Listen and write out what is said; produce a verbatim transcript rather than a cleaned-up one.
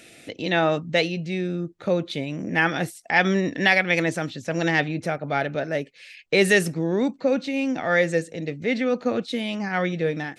you know, that you do coaching. Now, I'm, I'm not going to make an assumption, so I'm going to have you talk about it. But like, is this group coaching or is this individual coaching? How are you doing that?